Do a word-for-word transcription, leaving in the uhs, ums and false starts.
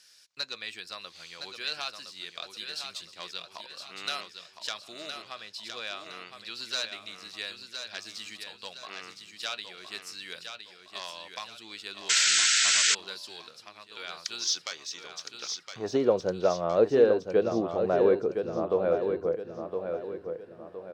那个没选上的朋友，我觉得他自己也把自己的心情调整好了。那想服务不怕没机会啊，你就是在邻里之间还是继续走动嘛，家里有一些资源，呃，帮助一些弱势，常常都有在做的。对啊，就是失败也是一种成长，也是一种成长啊。而且卷土重来未可知啊，都还有机会，都还有机会。